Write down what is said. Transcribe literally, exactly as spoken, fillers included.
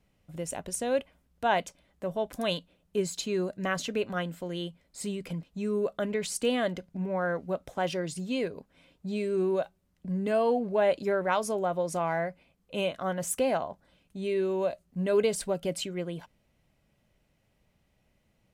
of this episode, but the whole point is to masturbate mindfully so you can, you understand more what pleasures you. You know what your arousal levels are in, on a scale. You notice what gets you really